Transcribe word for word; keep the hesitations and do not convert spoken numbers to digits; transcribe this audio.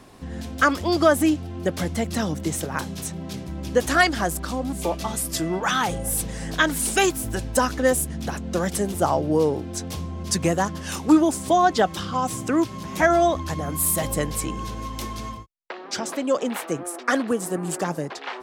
I'm Ngozi, the protector of this land. The time has come for us to rise and face the darkness that threatens our world. Together, we will forge a path through peril and uncertainty. Trust in your instincts and wisdom you've gathered.